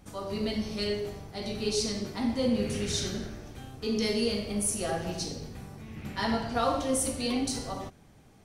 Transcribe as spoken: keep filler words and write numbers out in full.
for women health, education and their nutrition in Delhi and N C R region. I am a proud recipient of